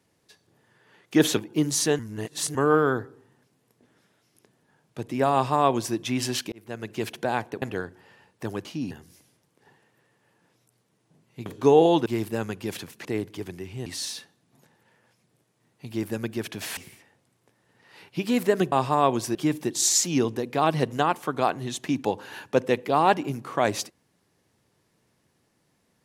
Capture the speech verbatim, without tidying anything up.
gifts of incense, myrrh. But the aha was that Jesus gave them a gift back that was better than what he gave. He gold gave them a gift of they had given to him. He gave them a gift of faith. He gave them a aha was the gift that sealed that God had not forgotten his people, but that God in Christ